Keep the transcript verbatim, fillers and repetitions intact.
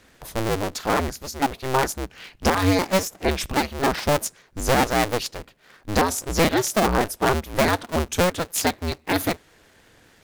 Voll übertragen. Das wissen, glaube ich, die meisten. Daher ist entsprechender Schutz sehr, sehr wichtig. Das Serista-Halsband wehrt und tötet Zecken effektiv.